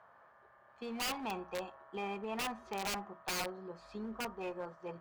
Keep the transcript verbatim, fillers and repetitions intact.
Finalmente, le debieron ser amputados los cinco dedos del